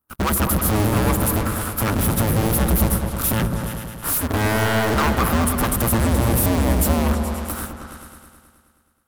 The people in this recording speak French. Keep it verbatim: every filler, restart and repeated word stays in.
Moi, c'est un truc, c'est dommage parce que ça va faire tomber les autres, en fait. Euh, non, par contre, je suis pas tout à fait d'accord avec ça,